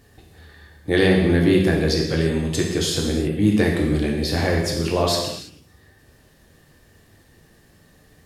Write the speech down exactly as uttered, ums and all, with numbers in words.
neljäänkymmeneenviiteen desibeliin, mutta sitten jos se meni viiteenkymmeneen, niin se häiritsevyys laski.